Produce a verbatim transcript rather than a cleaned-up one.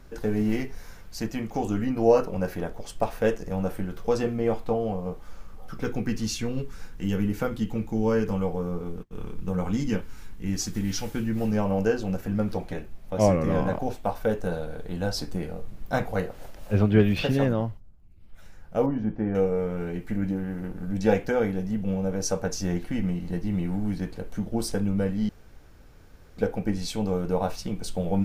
réveillé. C'était une course de ligne droite, on a fait la course parfaite et on a fait le troisième meilleur temps euh, toute la compétition. Et il y avait les femmes qui concouraient dans leur, euh, dans leur ligue et c'était les championnes du monde néerlandaises, on a fait le même temps qu'elles. Enfin, oh c'était là là. La course parfaite euh, et là c'était euh, incroyable. Elles ont dû halluciner, non? Ah oui, j'étais, euh, et puis le, le directeur il a dit, bon on avait sympathisé avec lui, mais il a dit mais vous, vous êtes la plus grosse anomalie de la compétition de, de rafting parce qu'on